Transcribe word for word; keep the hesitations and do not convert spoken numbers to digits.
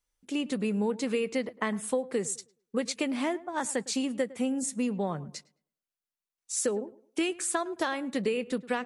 to be motivated and focused, which can help us achieve the things we want. So, take some time today to practice